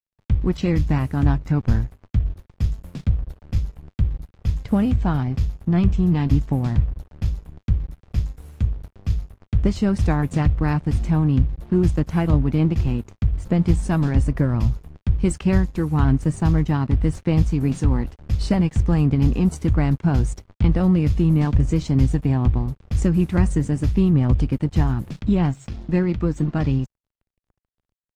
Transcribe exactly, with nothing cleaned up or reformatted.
which aired back on October twenty-fifth, nineteen ninety-four. The show starred Zach Braff as Tony, who, as the title would indicate, spent his summer as a girl. His character wants a summer job at this fancy resort, Shen explained in an Instagram post, and only a female position is available, so he dresses as a female to get the job. Yes, very bosom buddies.